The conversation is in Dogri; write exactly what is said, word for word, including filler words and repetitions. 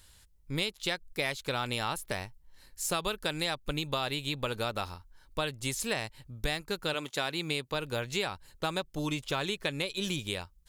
में चैक्क कैश कराने आस्तै सबर कन्नै अपनी बारी गी बलगा दा हा, पर जिसलै बैंक कर्मचारी मेरे पर गरजेआ तां में पूरी चाल्ली कन्नै हिल्ली गेआ।